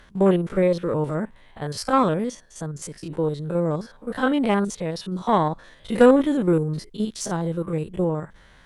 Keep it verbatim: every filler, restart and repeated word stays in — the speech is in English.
Morning prayers were over, and the scholars, some sixty boys and girls, were coming downstairs from the hall to go into the rooms each side of a great door.